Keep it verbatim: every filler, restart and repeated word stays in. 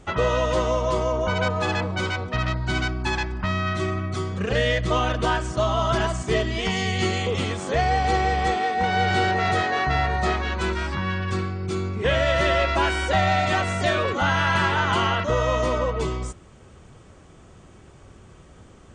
Recordo as horas felizes que passei a seu lado.